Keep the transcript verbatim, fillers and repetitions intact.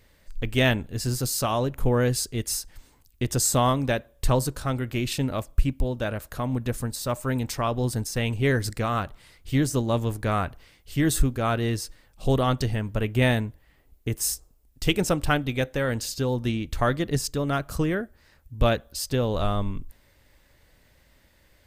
Again, this is a solid chorus. It's it's a song that tells a congregation of people that have come with different suffering and troubles and saying, here's God. Here's the love of God. Here's who God is. Hold on to him. But again, it's taken some time to get there, and still the target is still not clear, but still um,